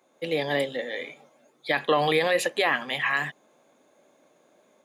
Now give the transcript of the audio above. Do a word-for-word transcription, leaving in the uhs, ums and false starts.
ไม่เลี้ยงอะไรเลย อยากลองเลี้ยงอะไรสักอย่างไหมคะ?